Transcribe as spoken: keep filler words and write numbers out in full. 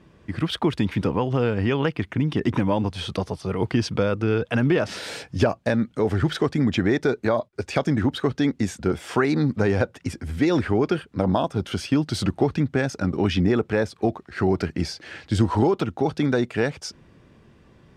Die groepskorting, ik vind dat wel uh, heel lekker klinken. Ik neem aan dat, dus dat dat er ook is bij de N M B S. Ja, en over groepskorting moet je weten, ja, het gat in de groepskorting is de frame dat je hebt is veel groter naarmate het verschil tussen de kortingprijs en de originele prijs ook groter is. Dus hoe groter de korting dat je krijgt,